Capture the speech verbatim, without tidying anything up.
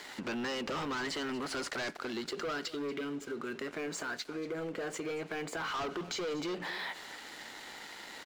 बनना है तो हमारे चैनल को सब्सक्राइब कर लीजिए। तो आज की वीडियो हम शुरू करते हैं फ्रेंड्स। आज की वीडियो हम क्या सीखेंगे फ्रेंड्स, हाउ टू चेंज